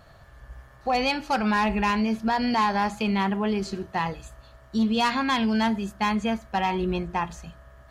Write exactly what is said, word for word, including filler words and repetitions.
Pueden formar grandes bandadas en árboles frutales y viajan algunas distancias para alimentarse.